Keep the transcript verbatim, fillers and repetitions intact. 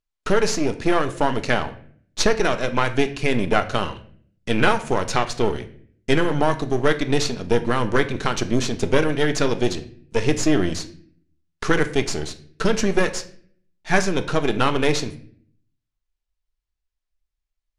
Courtesy of P R and Pharmacal. Check it out at my vic candy dot com. And now for our top story. In a remarkable recognition of their groundbreaking contribution to veterinary television, the hit series, Critter Fixers, Country Vets, has earned a coveted nomination